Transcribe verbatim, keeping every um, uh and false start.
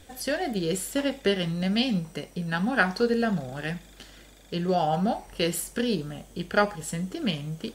di essere perennemente innamorato dell'amore e l'uomo che esprime i propri sentimenti